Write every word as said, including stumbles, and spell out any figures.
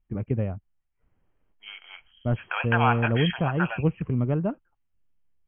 تبقى كده يعني. م- م. بس طب انت ما آه، لو عندكش انت عايز مثلا. تخش في المجال ده